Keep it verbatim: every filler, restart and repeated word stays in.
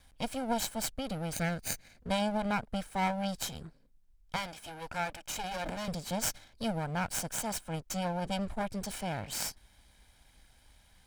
If you wish for speedy results, they will not be far-reaching. And if you regard the trio advantages, you will not successfully deal with important affairs.